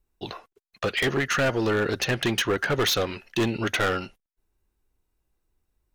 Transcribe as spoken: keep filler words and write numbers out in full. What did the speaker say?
but every traveller attempting to recover some didn't return.